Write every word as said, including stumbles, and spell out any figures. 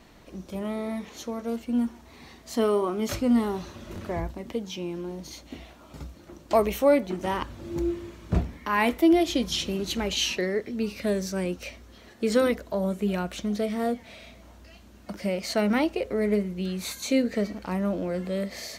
dinner, sort of, you know. So I'm just gonna grab my pajamas. Or before I do that, I think I should change my shirt because like these are like all the options I have. Okay, so I might get rid of these two because I don't wear this.